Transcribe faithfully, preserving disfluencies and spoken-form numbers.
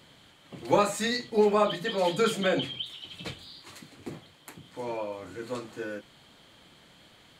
Voici où on va habiter pendant deux semaines. Oh, je donne tête.